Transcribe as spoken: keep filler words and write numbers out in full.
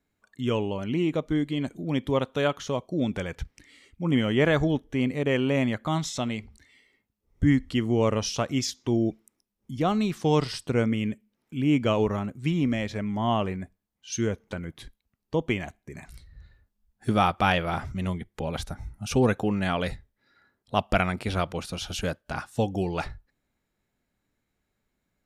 jolloin Liigapyykin uunituoretta jaksoa kuuntelet. Mun nimi on Jere Hulttiin edelleen ja kanssani pyykkivuorossa istuu Jani Forsströmin liigauran viimeisen maalin syöttänyt Topi Nättinen. Hyvää päivää minunkin puolesta. Suuri kunnia oli Lappeenrannan kisapuistossa syöttää Fogulle